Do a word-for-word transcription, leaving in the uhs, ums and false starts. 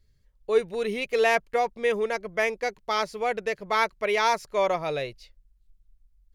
ओहि बुड़हीक लैपटॉपमे हुनक बैंकक पासवर्ड देखबाक प्रयास कऽ रहल अछि।